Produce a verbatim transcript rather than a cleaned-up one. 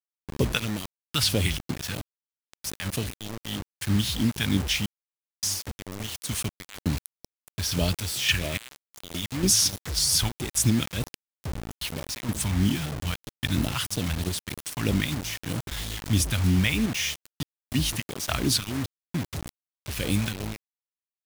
Und dann haben wir das Verhältnis. Ja. Das ist einfach irgendwie für mich intern entschieden, das nicht zu verbringen. Es war das Schreien Lebens, so geht es nicht mehr weiter. Ich weiß eben von mir, heute bin ich ein achtsamer, ein respektvoller Mensch. Ja. Mir ist der Mensch wichtiger als alles rundherum. Die Veränderung